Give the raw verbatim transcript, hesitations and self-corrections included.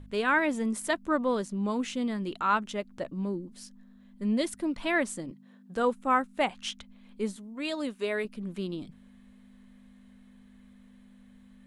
They are as inseparable as motion and the object that moves. And this comparison, though far-fetched, is really very convenient.